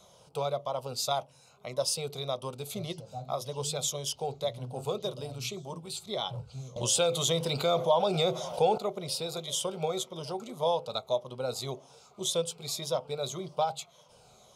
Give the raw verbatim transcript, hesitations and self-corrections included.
Vitória para avançar. Ainda sem o treinador definido, as negociações com o técnico Vanderlei Luxemburgo esfriaram. O Santos entra em campo amanhã contra o Princesa de Solimões pelo jogo de volta da Copa do Brasil. O Santos precisa apenas de um empate